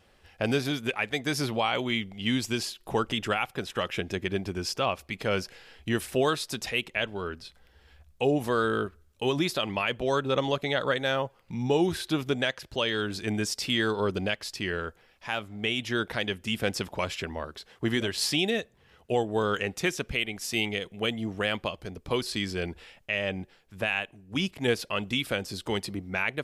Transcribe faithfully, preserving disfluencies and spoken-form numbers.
And this is, I think this is why we use this quirky draft construction to get into this stuff, because you're forced to take Edwards over, or at least on my board that I'm looking at right now, most of the next players in this tier or the next tier have major kind of defensive question marks. We've either seen it or we're anticipating seeing it when you ramp up in the postseason, and that weakness on defense is going to be magnified